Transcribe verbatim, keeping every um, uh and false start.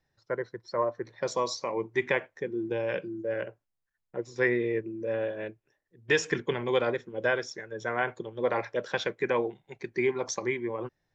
اختلفت سواء في الحصص أو الدكك ال- ال- زي ال- الديسك اللي كنا بنقعد عليه في المدارس. يعني زمان كنا بنقعد على حاجات خشب كده، وممكن تجيب لك صليبي ولا